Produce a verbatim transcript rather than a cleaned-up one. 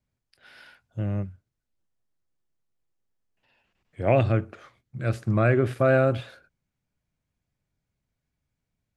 Äh, ja, halt ersten Mai gefeiert.